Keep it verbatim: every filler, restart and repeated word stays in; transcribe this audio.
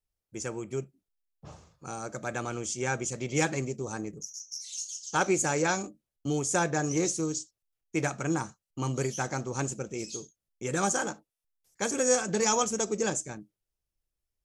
bisa wujud uh, kepada manusia, bisa dilihat inti Tuhan itu. Tapi sayang, Musa dan Yesus tidak pernah memberitakan Tuhan seperti itu. Ya ada masalah. Kan sudah dari awal sudah aku jelaskan.